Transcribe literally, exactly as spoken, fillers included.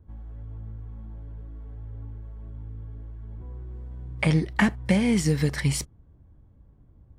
Elle apaise votre esprit.